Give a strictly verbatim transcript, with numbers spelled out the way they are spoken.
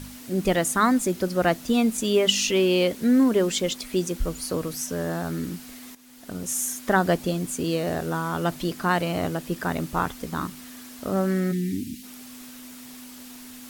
interesant, să-i tot vor atenție și nu reușește fizic profesorul să, să tragă atenție la, la, fiecare, la fiecare în parte, da. Um,